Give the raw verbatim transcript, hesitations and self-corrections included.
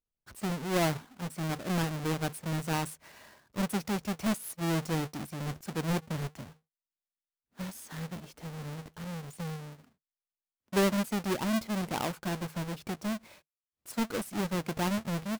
zehn Uhr, als sie noch immer im Lehrerzimmer saß und sich durch die Tests wühlte, die sie noch zu benoten hatte. Was habe ich denn mit ansehen? Während sie die eintönige Aufgabe verrichtete, zog es ihre Gedanken wie